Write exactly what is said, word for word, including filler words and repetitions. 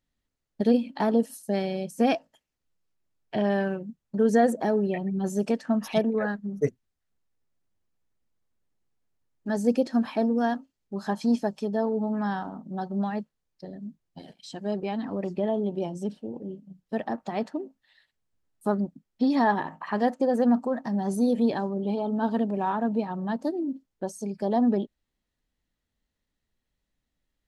ر ألف آه، ساء. آه، لذاذ قوي يعني، مزيكتهم حلوة. مزيكتهم حلوة وخفيفة كده، وهم مجموعة آه، شباب يعني، أو رجالة اللي بيعزفوا الفرقة بتاعتهم. ففيها حاجات كده زي ما تكون أمازيغي، أو اللي هي المغرب العربي عامة، بس الكلام